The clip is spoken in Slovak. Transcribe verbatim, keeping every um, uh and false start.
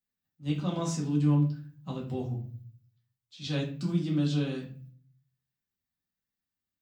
Neklamal si ľuďom, ale Bohu. Čiže aj tu vidíme, že